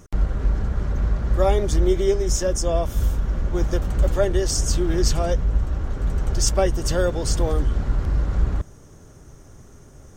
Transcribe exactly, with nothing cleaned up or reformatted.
Grimes immediately sets off with the apprentice to his hut, despite the terrible storm.